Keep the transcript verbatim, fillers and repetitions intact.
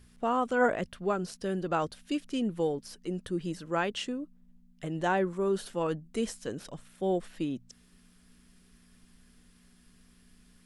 Father at once turned about fifteen volts into his right shoe, and I rose for a distance of four feet.